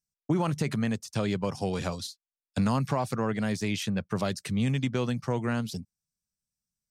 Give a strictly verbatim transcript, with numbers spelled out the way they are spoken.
We want to take a minute to tell you about Holy House, a nonprofit organization that provides community building programs and